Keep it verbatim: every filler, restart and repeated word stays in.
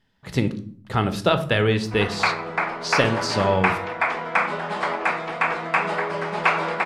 kind of stuff, there is this sense of